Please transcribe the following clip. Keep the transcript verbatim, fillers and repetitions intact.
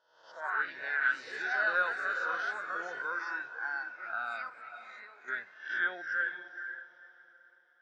Uh, with children.